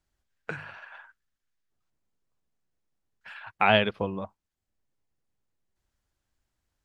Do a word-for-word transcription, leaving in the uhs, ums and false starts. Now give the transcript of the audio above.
عارف والله.